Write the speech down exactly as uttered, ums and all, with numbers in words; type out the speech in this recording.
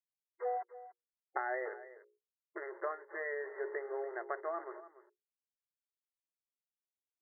A ver, entonces yo tengo una. ¿Cuánto vamos?